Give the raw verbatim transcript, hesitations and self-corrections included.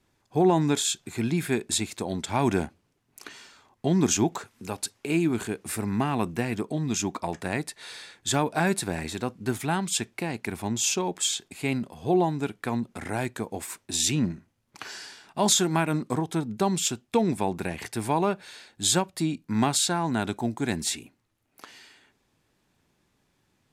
Hollanders gelieven zich te onthouden. Onderzoek, dat eeuwige vermalendijde onderzoek altijd, zou uitwijzen dat de Vlaamse kijker van soaps geen Hollander kan ruiken of zien. Als er maar een Rotterdamse tongval dreigt te vallen, zapt hij massaal naar de concurrentie.